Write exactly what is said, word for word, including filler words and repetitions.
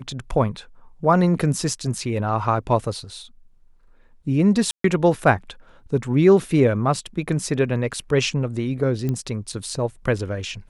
point, one inconsistency in our hypothesis. The indisputable fact that real fear must be considered an expression of the ego's instincts of self-preservation.